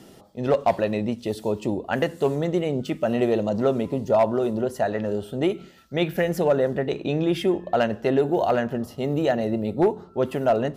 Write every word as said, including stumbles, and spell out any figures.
ఇందులో అప్లై అనేది చేసుకోవచ్చు. అంటే తొమ్మిది నుంచి పన్నెండు వేల మధ్యలో మీకు జాబ్లో ఇందులో శాలరీ అనేది వస్తుంది. మీకు ఫ్రెండ్స్ వాళ్ళు ఏమిటంటే ఇంగ్లీషు అలానే తెలుగు అలానే ఫ్రెండ్స్ హిందీ అనేది మీకు వచ్చి ఉండాలని